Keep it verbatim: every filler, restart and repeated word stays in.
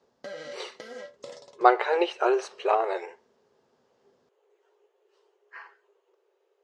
Man kann nicht alles planen.